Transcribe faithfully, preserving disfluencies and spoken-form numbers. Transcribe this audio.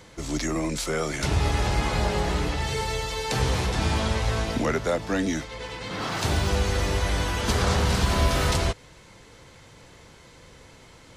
Live with your own failure. Where did that bring you?